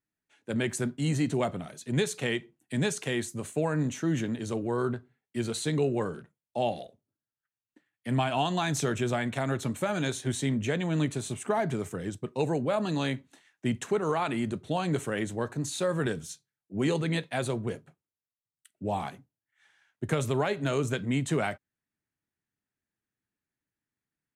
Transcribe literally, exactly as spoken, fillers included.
that makes them easy to weaponize. In this case, in this case, the foreign intrusion is a word, is a single word, all. In my online searches, I encountered some feminists who seemed genuinely to subscribe to the phrase, but overwhelmingly, the Twitterati deploying the phrase were conservatives, wielding it as a whip. Why? Because the right knows that Me Too act